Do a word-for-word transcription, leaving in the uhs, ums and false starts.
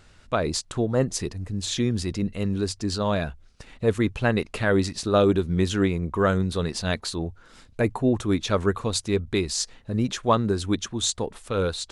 Space torments it and consumes it in endless desire. Every planet carries its load of misery and groans on its axle. They call to each other across the abyss, and each wonders which will stop first.